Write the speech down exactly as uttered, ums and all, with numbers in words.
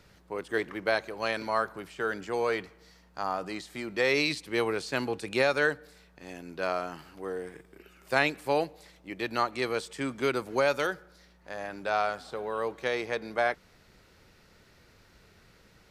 Boy, it's great to be back at Landmark. We've sure enjoyed uh, these few days to be able to assemble together, and uh, we're thankful you did not give us too good of weather, and uh, so we're okay heading back.